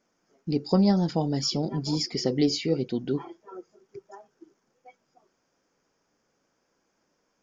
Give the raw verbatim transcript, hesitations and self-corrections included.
Les premières informations disent que sa blessure est au dos.